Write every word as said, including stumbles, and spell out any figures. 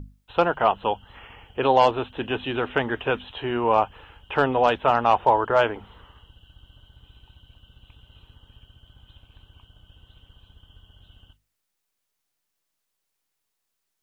center console, it allows us to just use our fingertips to uh, turn the lights on and off while we're driving.